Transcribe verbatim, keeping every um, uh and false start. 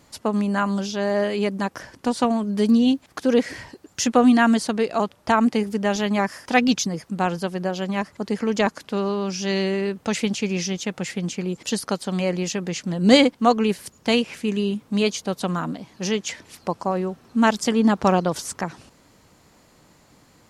Wspominam, że jednak to są dni, w których przypominamy sobie o tamtych wydarzeniach, tragicznych bardzo wydarzeniach, o tych ludziach, którzy poświęcili życie, poświęcili wszystko, co mieli, żebyśmy my mogli w tej chwili mieć to, co mamy. Żyć w pokoju. Marcelina Poradowska.